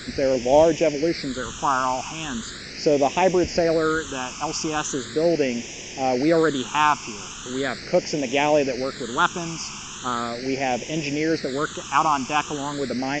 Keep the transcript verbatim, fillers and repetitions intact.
They're large evolutions that require all hands. So the hybrid sailor that L C S is building, uh, we already have here. We have cooks in the galley that work with weapons. Uh, we have engineers that work out on deck along with the mine